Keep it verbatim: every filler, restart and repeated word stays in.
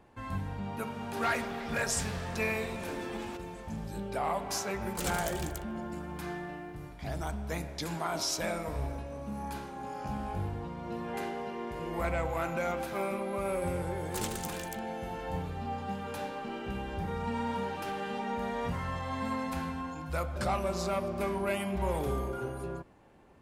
The bright, blessed day, the dark, sacred night, and I think to myself, what a wonderful world. The colors of the rainbow